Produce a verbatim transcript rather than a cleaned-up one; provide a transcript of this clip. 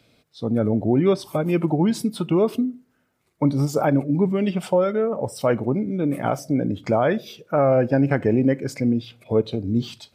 Sonja Longolius bei mir begrüßen zu dürfen. Und es ist eine ungewöhnliche Folge aus zwei Gründen. Den ersten nenne ich gleich. Äh, Jannika Gellinek ist nämlich heute nicht